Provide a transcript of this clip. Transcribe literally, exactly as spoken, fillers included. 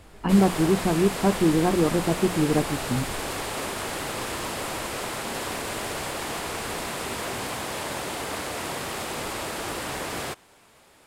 Hainbat buruzagi fase higigarri horretatik libratu zen.